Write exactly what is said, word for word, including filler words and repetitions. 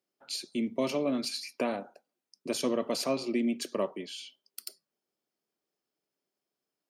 imposa la necessitat de sobrepassar els límits propis.